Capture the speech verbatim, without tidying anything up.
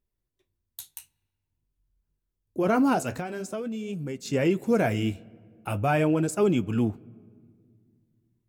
Ƙorama a tsakanin tsauni mai ciyayi koraye a bayan wani tsauni bulu.